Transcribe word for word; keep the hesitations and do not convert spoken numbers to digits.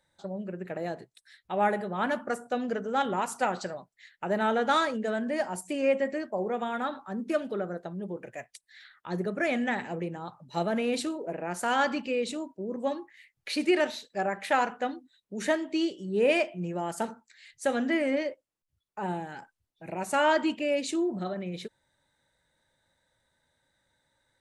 ஆசிரமம்ங்கிறது கிடையாது. அவளுக்கு வானப்பிரஸ்தம்ங்கிறது தான் லாஸ்ட் ஆசிரமம். அதனாலதான் இங்க வந்து அஸ்தி ஏதது பௌரவானாம் அந்தியம் குலவிரதம்னு போட்டிருக்காரு. அதுக்கப்புறம் என்ன அப்படின்னா, பவனேஷு ரசாதிகேஷு பூர்வம் க்ஷிதி ரக்ஷார்த்தம் உஷந்தி ஏ நிவாசம். சோ வந்து அஹ் ரசாதிகேஷு பவனேஷு